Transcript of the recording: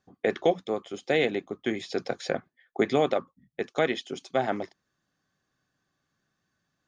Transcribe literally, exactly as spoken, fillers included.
et kohtuotsus täielikult tühistatakse, kuid loodab, et karistust vähemalt